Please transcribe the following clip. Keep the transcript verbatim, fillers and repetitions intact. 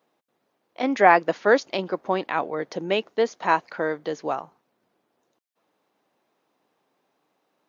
and drag the first anchor point outward to make this path curved as well.